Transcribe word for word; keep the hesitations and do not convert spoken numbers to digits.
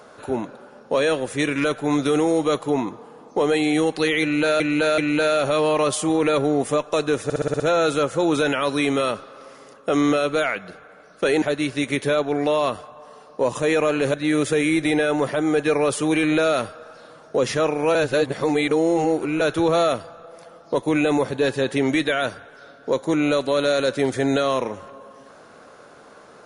ويغفر لكم ذنوبكم ومن يطع الله ورسوله فقد فاز فوزا عظيما. أما بعد، فإن حديث كتاب الله، وخير الهدي سيدنا محمد رسول الله، وشر حملوه إلتها، وكل محدثة بدعة، وكل ضلالة في النار.